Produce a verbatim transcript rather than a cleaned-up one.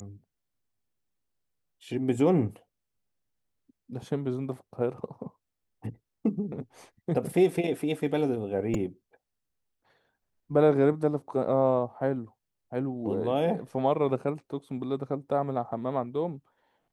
شريف بيزون. ده فين بيزون ده؟ في القاهرة. طب في في في في بلد الغريب. بلد غريب ده اللي في القاهرة. اه حلو. حلو. والله. في مرة دخلت، اقسم بالله دخلت اعمل على حمام عندهم.